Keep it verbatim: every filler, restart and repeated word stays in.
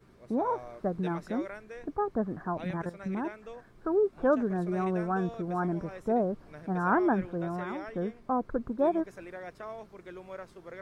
O yes, said Malcolm, but that doesn't help matters much, for we children are the only ones who want him to stay, and our monthly allowances, all put together,